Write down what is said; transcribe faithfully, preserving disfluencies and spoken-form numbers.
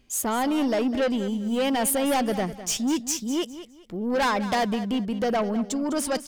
ಸಾಲಿ ಲೈಬ್ರರಿ ಏನ್ ಅಸಹ್ಯಾಗದ, ಛೀ ಛೀ, ಪೂರಾ ಅಡ್ಡಾದಿಡ್ಡಿ ಬಿದ್ದದ, ಒಂಚೂರು ಸ್ವಚ್ಛ